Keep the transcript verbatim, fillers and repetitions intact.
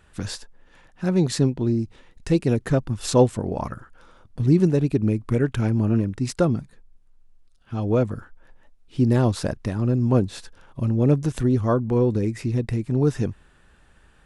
breakfast, having simply taken a cup of sulfur water, believing that he could make better time on an empty stomach. However, he now sat down and munched on one of the three hard-boiled eggs he had taken with him.